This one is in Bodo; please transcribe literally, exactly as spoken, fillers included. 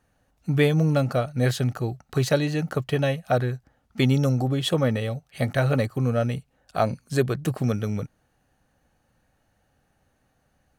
बे मुंदांखा नेरसोनखौ फैसालिजों खोबथेनाय आरो बेनि नंगुबै समायनायाव हेंथा होनायखौ नुनानै आं जोबोद दुखु मोनदोंमोन।